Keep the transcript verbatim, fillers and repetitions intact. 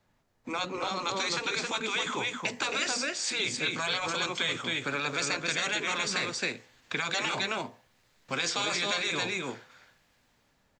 No, no, no, no estoy diciendo que fue tu hijo. hijo. Esta vez, Esta vez sí, sí, el problema fue con tu hijo, hijo. Pero las veces anteriores no lo sé. Creo que no. Que no. Por eso, Por eso yo te digo, te digo